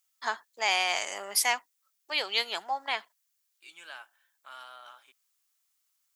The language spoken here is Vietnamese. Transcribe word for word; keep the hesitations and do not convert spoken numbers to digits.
Hả? Là, ờ, sao? Ví dụ như những môn nào? Kiểu như là, ờ, hiện